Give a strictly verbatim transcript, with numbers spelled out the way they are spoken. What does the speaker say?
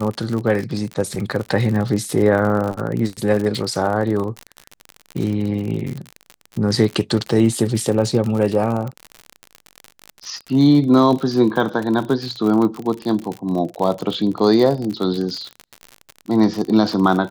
otros lugares visitaste en Cartagena? ¿Fuiste a Islas del Rosario? Y no sé qué tour te diste, fuiste a la ciudad amurallada. Sí, no, pues en Cartagena pues estuve muy poco tiempo, como cuatro o cinco días, entonces en, ese- en la semana